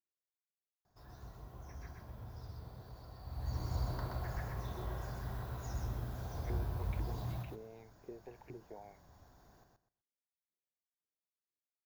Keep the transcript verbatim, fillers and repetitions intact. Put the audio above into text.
Pues porque sentí que, que desde el colegio